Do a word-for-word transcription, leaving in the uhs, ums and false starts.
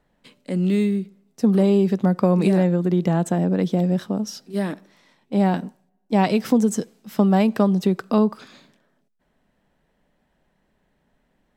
En nu... Toen bleef het maar komen. Ja. Iedereen wilde die data hebben dat jij weg was. Ja. Ja. Ja, ik vond het van mijn kant natuurlijk ook...